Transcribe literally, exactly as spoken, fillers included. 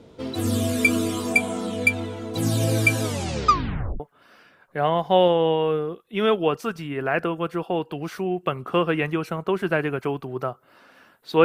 然后，因为我自己来德国之后读书，本科和研究生都是在这个州读的，